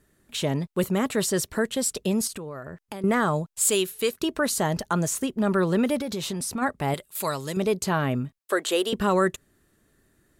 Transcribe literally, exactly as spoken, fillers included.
with mattresses purchased in-store. And now, save fifty percent on the Sleep Number limited edition smart bed for a limited time. For J D Power